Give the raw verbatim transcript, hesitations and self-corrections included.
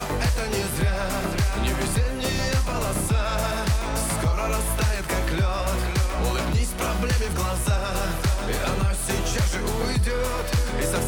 Это не зря, не весенняя полоса скоро растает, как лед. Улыбнись проблеме в глаза, и она сейчас же уйдет, и совсем